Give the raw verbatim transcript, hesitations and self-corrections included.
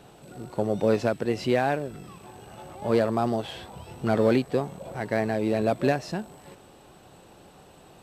Como podés apreciar, hoy armamos un arbolito acá de Navidad en la plaza.